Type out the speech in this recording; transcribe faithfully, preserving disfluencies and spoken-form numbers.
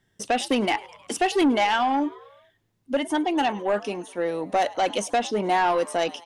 especially now, especially now, but it's something that I'm working through, but like, especially now, it's like,